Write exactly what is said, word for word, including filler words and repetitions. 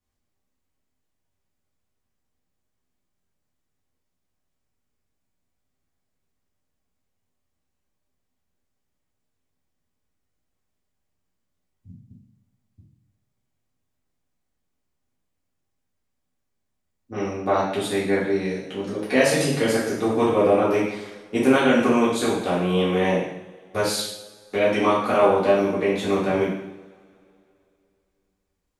हम्म, बात तो सही कर रही है। तो मतलब कैसे ठीक कर सकते, तू खुद बता ना। देख, इतना कंट्रोल मुझसे होता नहीं है। मैं बस, मेरा दिमाग खराब होता है, मेरे को टेंशन होता है। मैं